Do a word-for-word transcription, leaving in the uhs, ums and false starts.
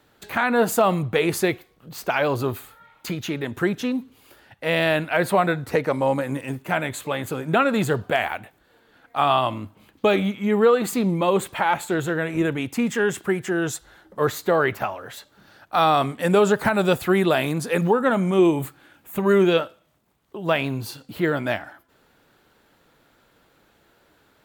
Kind of some basic styles of teaching and preaching. And I just wanted to take a moment and, and kind of explain something. None of these are bad. Um, but you, you really see most pastors are going to either be teachers, preachers, or storytellers. Um, and those are kind of the three lanes. And we're going to move through the lanes here and there.